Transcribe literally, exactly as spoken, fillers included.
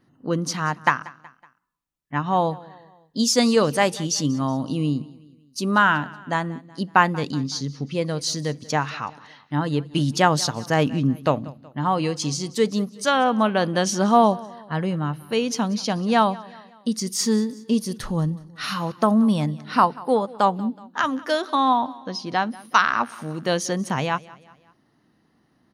温差大。然后医生也有在提醒哦，因为现在咱一般的饮食普遍都吃得比较好，然后也比较少在运动，然后尤其是最近这么冷的时候，阿瑞玛非常想要一直吃一直囤，好冬眠好过冬。啊不过吼，就是咱发福的身材要